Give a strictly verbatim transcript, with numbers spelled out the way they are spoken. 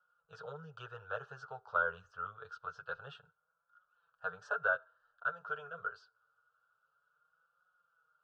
is only given metaphysical clarity through explicit definition. Having said that, I'm including numbers.